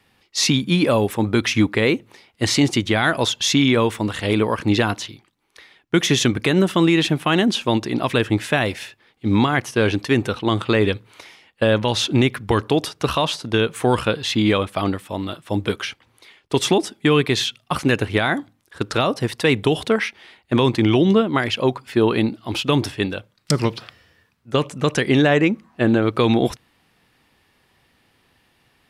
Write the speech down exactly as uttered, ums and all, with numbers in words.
C E O van Bucks U K en sinds dit jaar als C E O van de gehele organisatie. Bucks is een bekende van Leaders in Finance, want in aflevering vijf, in maart twintig twintig, lang geleden, uh, was Nick Bortot te gast, de vorige C E O en founder van, uh, van Bucks. Tot slot, Jorik is achtendertig jaar, getrouwd, heeft twee dochters en woont in Londen, maar is ook veel in Amsterdam te vinden. Dat klopt. Dat, dat ter inleiding en uh, we komen ochtend.